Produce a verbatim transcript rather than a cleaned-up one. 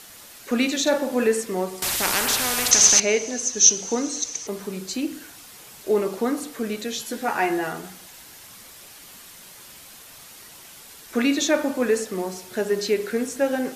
Politischer Populismus veranschaulicht das Verhältnis zwischen Kunst und Politik, ohne Kunst politisch zu vereinnahmen. Politischer Populismus präsentiert Künstlerinnen